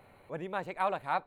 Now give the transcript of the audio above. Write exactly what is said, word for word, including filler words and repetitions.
วันนี้มาเช็คเอาท์เหรอครับ